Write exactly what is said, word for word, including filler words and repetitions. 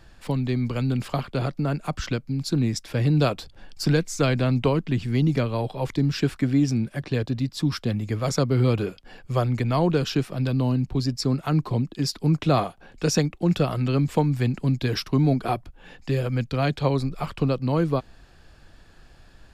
von dem brennenden Frachter hatten ein Abschleppen zunächst verhindert. Zuletzt sei dann deutlich weniger Rauch auf dem Schiff gewesen, erklärte die zuständige Wasserbehörde. Wann genau das Schiff an der neuen Position ankommt, ist unklar. Das hängt unter anderem vom Wind und der Strömung ab. Der mit dreitausendachthundert Neuwagen